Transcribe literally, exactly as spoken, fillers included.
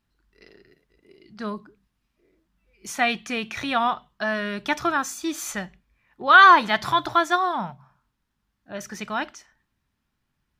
donc, ça a été écrit en euh, quatre-vingt-six. Waouh, il a trente-trois ans. Est-ce que c'est correct?